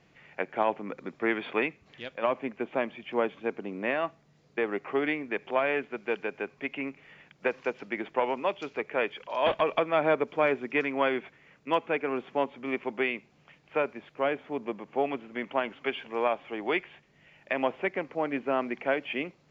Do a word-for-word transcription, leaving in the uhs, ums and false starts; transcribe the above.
at Carlton previously. Yep. And I think the same situation is happening now. They're recruiting, they're players that that that they're picking. That's that's the biggest problem. Not just the coach. I, I, I don't know how the players are getting away with not taking responsibility for being so disgraceful. The performance has been playing, especially for the last three weeks. And my second point is um, the coaching.